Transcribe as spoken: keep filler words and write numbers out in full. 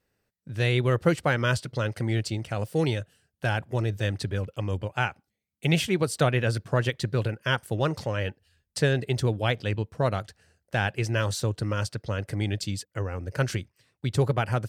They were approached by a master plan community in California that wanted them to build a mobile app. Initially, what started as a project to build an app for one client turned into a white label product that is now sold to master plan communities around the country. We talk about how the